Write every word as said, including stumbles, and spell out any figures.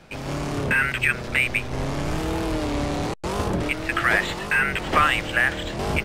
And jump, baby. Into crest and five left.